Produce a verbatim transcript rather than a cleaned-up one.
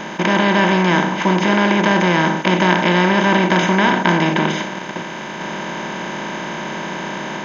eragina, funtzionalitatea eta erabilgarritasuna handituz.